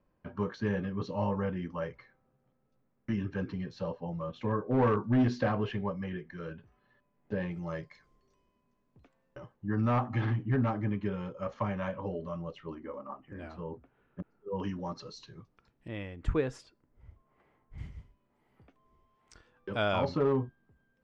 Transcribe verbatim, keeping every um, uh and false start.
books in, it was already like reinventing itself almost, or or reestablishing what made it good, saying like, you know, you're not gonna you're not gonna get a, a finite hold on what's really going on here no. until until he wants us to. And twist. Yep. Um, also,